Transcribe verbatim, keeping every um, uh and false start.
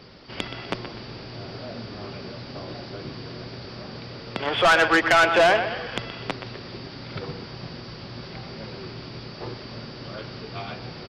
No sign of recontact.